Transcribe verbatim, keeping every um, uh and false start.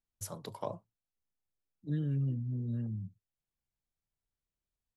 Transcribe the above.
さんとか。うんうんうんうん。